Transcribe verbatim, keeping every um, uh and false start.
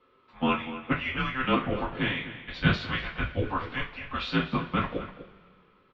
money, but you know you're not overpaying. It's estimated that over fifty percent of medical